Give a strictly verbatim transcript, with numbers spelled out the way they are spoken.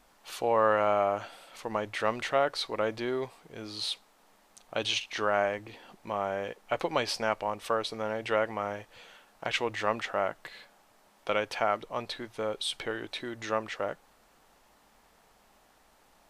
For uh, for my drum tracks, what I do is I just drag my, I put my snap on first, and then I drag my actual drum track that I tabbed onto the Superior two drum track.